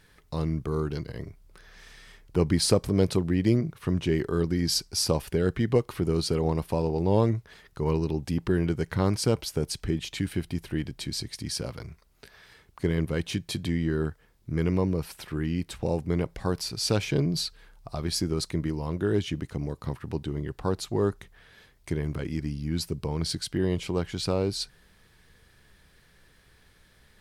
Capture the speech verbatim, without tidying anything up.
unburdening. There'll be supplemental reading from Jay Early's self-therapy book. For those that want to follow along, go a little deeper into the concepts. That's page two fifty-three to two sixty-seven. I'm going to invite you to do your minimum of three twelve-minute parts sessions. Obviously, those can be longer as you become more comfortable doing your parts work. I'm going to invite you to use the bonus experiential exercise.